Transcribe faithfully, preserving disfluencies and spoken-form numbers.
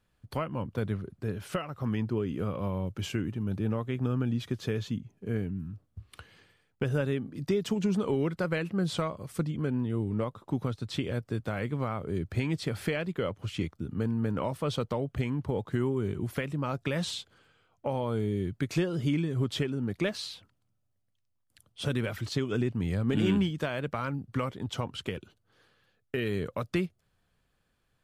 drøm om, da det, da, før der kom vinduer i og, og besøge det, men det er nok ikke noget, man lige skal tages i. Øhm, hvad hedder det? Det er to tusind og otte, der valgte man så, fordi man jo nok kunne konstatere, at der ikke var øh, penge til at færdiggøre projektet, men man offrede så dog penge på at købe øh, ufattelig meget glas, og øh, beklæde hele hotellet med glas, så det i hvert fald ser ud af lidt mere. Men mm. indeni, der er det bare en, blot en tom skal. Øh, og det